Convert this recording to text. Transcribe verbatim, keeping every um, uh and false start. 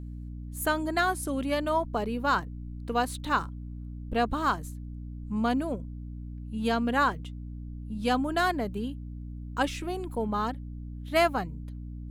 સંજ્ઞા સૂર્યનો પરિવાર ત્વષ્ઠા, પ્રભાસ, મનુ, યમરાજ, યમુના નદી, અશ્વિનકુમાર, રેવંત.